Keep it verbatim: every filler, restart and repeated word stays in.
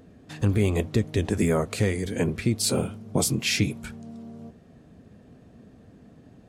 and being addicted to the arcade and pizza wasn't cheap.